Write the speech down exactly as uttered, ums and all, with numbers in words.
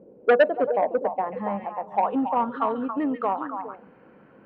เราก็จะติดต่อผู้จัดการให้ค่ะแต่ขออินฟอร์มเขานิดนึงก่อน